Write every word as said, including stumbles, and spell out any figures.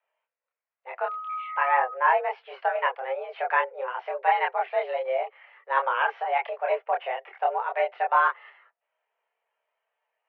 Jako, tak bez čistovina, to není nic šokantního. Asi úplně nepošleš lidi na Mars, jakýkoliv počet, k tomu, aby třeba